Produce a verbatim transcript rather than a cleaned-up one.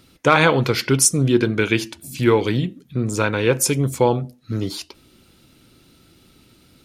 Daher unterstützen wir den Bericht Fiori in seiner jetzigen Form nicht.